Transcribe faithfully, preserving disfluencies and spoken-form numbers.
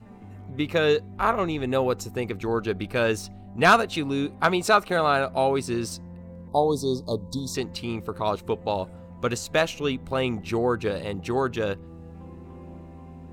because I don't even know what to think of Georgia, because now that you lose, I mean, South Carolina always is, always is a decent team for college football, but especially playing Georgia, and Georgia